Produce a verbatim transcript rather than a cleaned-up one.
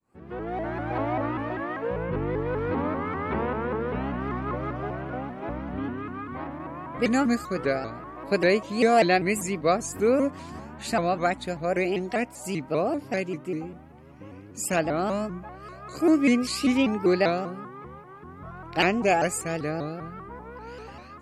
به نام خدا، خدایی که یه عالم زیباست و شما بچه ها رو اینقدر زیبا فریده. سلام، خوبین شیرین گلا، قند اصلا،